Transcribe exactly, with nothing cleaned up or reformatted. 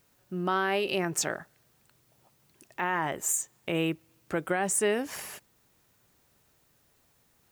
My answer, as a progressive,